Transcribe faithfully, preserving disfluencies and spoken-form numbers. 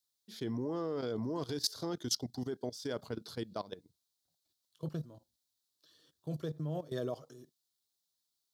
est moins, euh, moins restreint que ce qu'on pouvait penser après le trade d'Harden. Complètement. Complètement. Et alors, euh,